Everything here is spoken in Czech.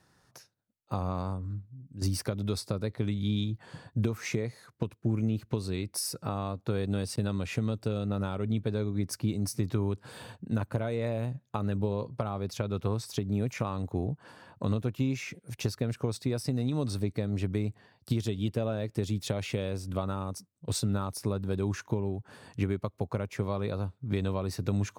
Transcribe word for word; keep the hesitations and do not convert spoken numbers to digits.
a získat dostatek lidí do všech podpůrných pozic, a to je jedno, jestli na M Š M T, na Národní pedagogický institut, na kraje, anebo právě třeba do toho středního článku. Ono totiž v českém školství asi není moc zvykem, že by ti ředitelé, kteří třeba šest, dvanáct, osmnáct let vedou školu, že by pak pokračovali a věnovali se tomu